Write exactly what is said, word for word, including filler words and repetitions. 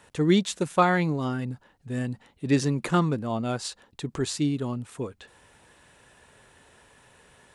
To reach the firing line, then, it is incumbent on us to proceed on foot.